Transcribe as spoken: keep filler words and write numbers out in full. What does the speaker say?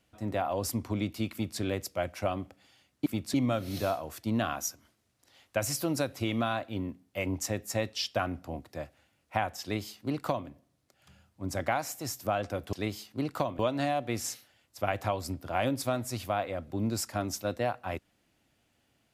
in der Außenpolitik wie zuletzt bei Trump wie immer wieder auf die Nase. Das ist unser Thema in N Z Z Standpunkte. Herzlich willkommen. Unser Gast ist Walter Thurlich. Willkommen. Vorher bis zweitausenddreiundzwanzig war er Bundeskanzler der Eidgenossenschaft.